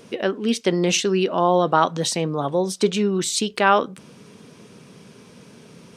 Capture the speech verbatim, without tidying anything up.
at least initially, all about the same levels? Did you seek out